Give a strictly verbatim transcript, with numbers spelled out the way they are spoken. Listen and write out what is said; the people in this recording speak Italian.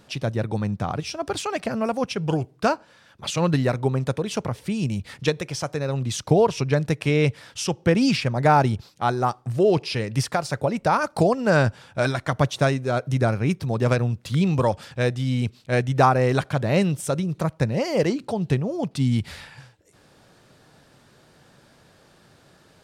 capacità di argomentare. Ci sono persone che hanno la voce brutta, ma sono degli argomentatori sopraffini, gente che sa tenere un discorso, gente che sopperisce magari alla voce di scarsa qualità con eh, la capacità di, da- di dare ritmo, di avere un timbro, eh, di, eh, di dare la cadenza, di intrattenere i contenuti.